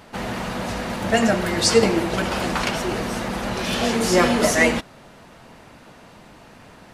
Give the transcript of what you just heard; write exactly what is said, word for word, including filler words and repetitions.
Depends on where you're sitting and what you can see. Yeah, right.